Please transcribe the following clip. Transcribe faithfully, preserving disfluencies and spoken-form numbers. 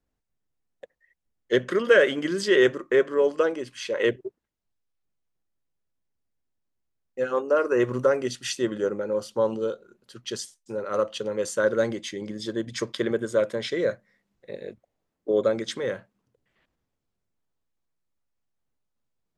April de İngilizce Ebru, Ebrol'dan geçmiş yani. Ebru, yani onlar da Ebru'dan geçmiş diye biliyorum ben, Osmanlı Türkçesinden, Arapçadan vesaireden geçiyor. İngilizce'de birçok kelime de zaten şey ya, e, O'dan geçme ya.